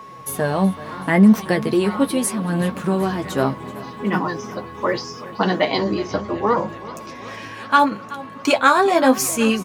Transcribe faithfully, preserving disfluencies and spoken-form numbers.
있어요. 많은 국가들이 호주의 상황을 부러워하죠. You know, is of course one of the envies of the world. Um, the island of Sea